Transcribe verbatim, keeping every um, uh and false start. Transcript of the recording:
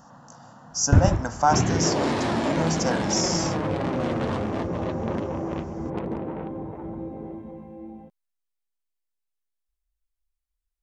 Select the fastest way to Eunos Terrace.